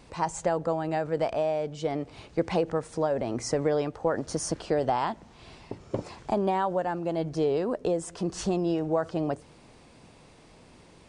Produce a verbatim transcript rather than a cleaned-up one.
pastel going over the edge and your paper floating. So really important to secure that. And now what I'm going to do is continue working with